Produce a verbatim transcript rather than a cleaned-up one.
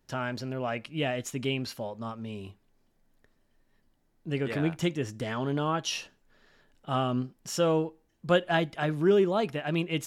times, and they're like, yeah, it's the game's fault, not me. They go, yeah. Can we take this down a notch? Um, so, but I, I really like that. I mean, it's,